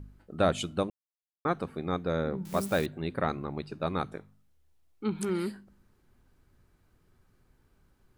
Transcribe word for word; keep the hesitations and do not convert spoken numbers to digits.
Да, что-то давно донатов, и надо угу. поставить на экран нам эти донаты. Угу.